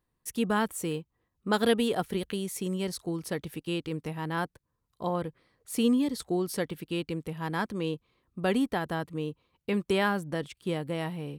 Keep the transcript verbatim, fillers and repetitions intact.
اسکی بعد سے مغربی افریقی سینئر اسکول سرٹیفکیٹ امتحانات اور سینئر اسکول سرٹیفکیٹ امتحانات میں بڑی تعداد میں امتیاز درج کیا گیا ہے ۔